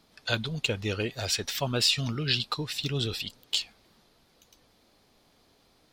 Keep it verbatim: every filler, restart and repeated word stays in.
a donc adhéré à cette formation logico-philosophique.